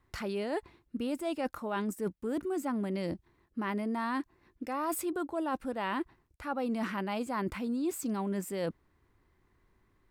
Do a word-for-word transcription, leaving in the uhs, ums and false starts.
थायो, बे जायगाखौ आं जोबोद मोजां मोनो, मानोना गासैबो गलाफोरा थाबायनो हानाय जानथायनि सिङावनोजोब।